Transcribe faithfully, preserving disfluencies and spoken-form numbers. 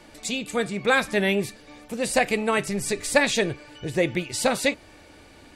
T twenty blast innings for the second night in succession as they beat Sussex